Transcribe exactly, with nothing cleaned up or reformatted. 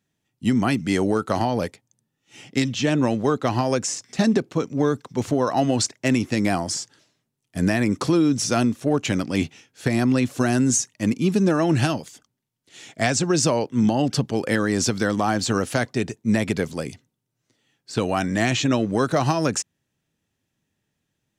You might be a workaholic. In general, workaholics tend to put work before almost anything else. And that includes, unfortunately, family, friends, and even their own health. As a result, multiple areas of their lives are affected negatively. So on National Workaholics